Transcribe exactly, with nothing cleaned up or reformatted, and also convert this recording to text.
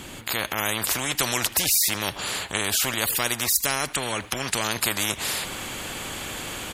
ha influito moltissimo eh, sugli affari di Stato, al punto anche di